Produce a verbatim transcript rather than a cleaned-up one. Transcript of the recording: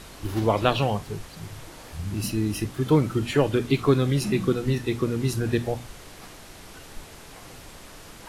de vouloir de l'argent. Hein. Et c'est, c'est plutôt une culture de économise, économise, économise, ne dépense.